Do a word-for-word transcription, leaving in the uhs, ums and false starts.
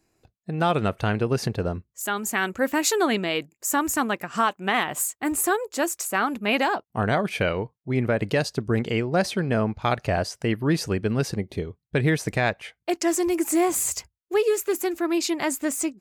and not enough time to listen to them. Some sound professionally made, some sound like a hot mess, and some just sound made up. On our show, we invite a guest to bring a lesser-known podcast they've recently been listening to. But here's the catch. It doesn't exist. We use this information as the